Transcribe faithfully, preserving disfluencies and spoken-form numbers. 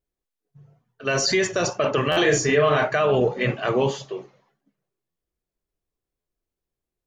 Las fiestas patronales se llevan a cabo en agosto.